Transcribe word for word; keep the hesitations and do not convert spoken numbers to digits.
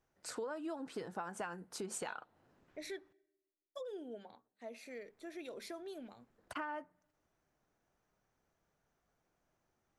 除了用品方向去想，是动物吗？还是就是有生命吗？它